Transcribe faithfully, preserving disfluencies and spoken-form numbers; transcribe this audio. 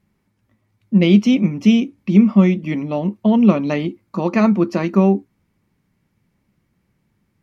你知唔知點去元朗安良里嗰間缽仔糕